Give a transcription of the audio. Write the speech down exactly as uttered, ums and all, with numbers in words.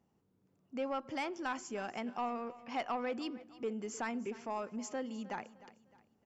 They were planned last year and or had already been designed before Mister Lee died.